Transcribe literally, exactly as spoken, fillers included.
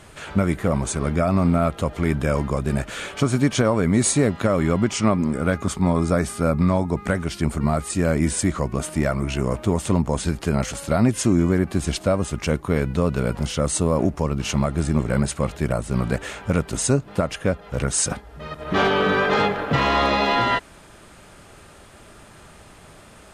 Navikavamo se lagano na topli deo godine. Što se tiče ove emisije, kao i obično, rekao smo zaista mnogo pregršt informacija iz svih oblasti javnog života. U ostalom, posjetite našu stranicu i uverite se šta vas očekuje do devetnaest časova u porodičnom magazinu Vreme, sporta i razonode r t s tačka r s.